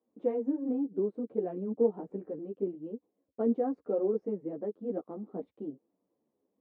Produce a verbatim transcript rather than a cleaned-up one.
Chases نے دو سو کھلاڑیوں کو حاصل کرنے کے لیے پچاس کروڑ سے زیادہ کی رقم خرچ کی۔